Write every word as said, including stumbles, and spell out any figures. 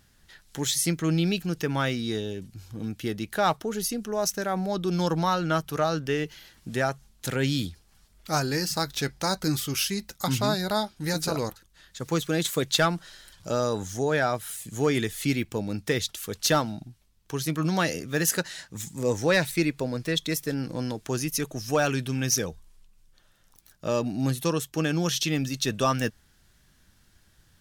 Pur și simplu nimic nu te mai împiedica, pur și simplu asta era modul normal, natural de, de a trăi. Ales, acceptat, însușit, așa uh-huh. era viața exact. lor. Și apoi spune aici, făceam uh, voia, voile firii pământești, făceam, pur și simplu nu mai, vedeți că voia firii pământești este în, în opoziție cu voia lui Dumnezeu. Uh, Mântuitorul spune, nu oricine îmi zice, Doamne,